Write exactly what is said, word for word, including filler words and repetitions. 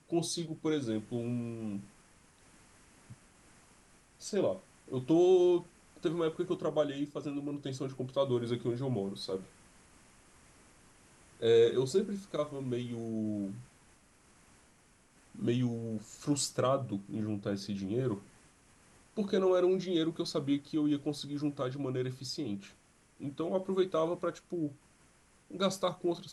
consigo, por exemplo, um. Sei lá. Eu tô. Teve uma época que eu trabalhei fazendo manutenção de computadores aqui onde eu moro, sabe? É, eu sempre ficava meio. meio frustrado em juntar esse dinheiro, porque não era um dinheiro que eu sabia que eu ia conseguir juntar de maneira eficiente. Então eu aproveitava para, tipo, gastar com outras